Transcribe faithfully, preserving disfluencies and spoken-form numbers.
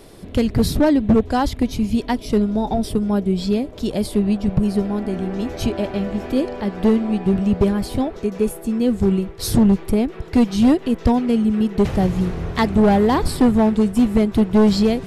Quel que soit le blocage que tu vis actuellement en ce mois de juillet, qui est celui du brisement des limites, tu es invité à deux nuits de libération des destinées volées, sous le thème « Que Dieu étende les limites de ta vie ». À Douala, ce vendredi vingt-deux juillet